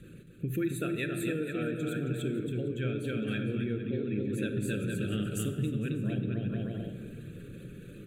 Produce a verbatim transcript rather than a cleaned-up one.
Before you start, yeah, yeah, yeah, I just wanted to apologise for my audio quality this episode. Something went wrong, wrong, wrong, wrong.